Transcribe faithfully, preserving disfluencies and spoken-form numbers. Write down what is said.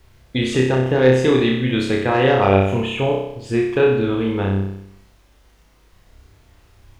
Il s'est intéressé au début de sa carrière à la fonction zêta de Riemann.